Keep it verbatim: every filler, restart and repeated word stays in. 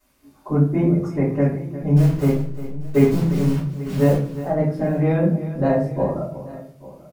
could be expected imitate taking in the Alexandrian diaspora.